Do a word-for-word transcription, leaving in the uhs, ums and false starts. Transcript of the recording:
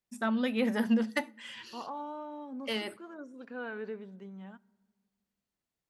İstanbul'a geri döndüm. A, a! Nasıl bu Evet. kadar hızlı karar verebildin ya?